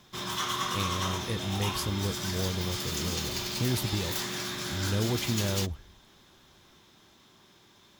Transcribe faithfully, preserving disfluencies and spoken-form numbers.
and it makes them look more than what they really are. Here's the deal. Know what you know.